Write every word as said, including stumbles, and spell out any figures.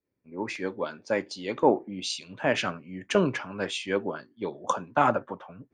瘤血管在结构与形态上与正常的血管有很大的不同。